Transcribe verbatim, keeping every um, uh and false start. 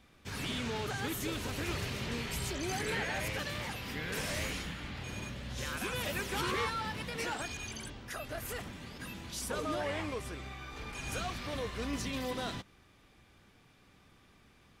ビームを集中させる。口には流し込め。やらせるか。悲鳴を上げてみろ。ここす。貴様を援護する。ザフトの軍人をな。